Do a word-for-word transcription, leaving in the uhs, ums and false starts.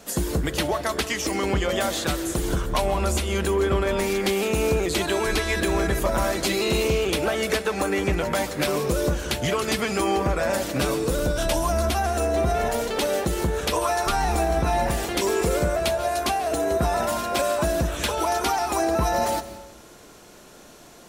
Make you walk out, make you show me when your yacht shots. I wanna see you do it on the leanies. You doing it, you're doing it for I G. Now you got the money in the bank now. You don't even know how to act now.